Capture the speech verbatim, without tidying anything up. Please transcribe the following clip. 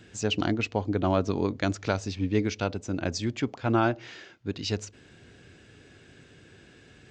Das ist ja schon angesprochen, genau, also ganz klassisch, wie wir gestartet sind als YouTube-Kanal, würde ich jetzt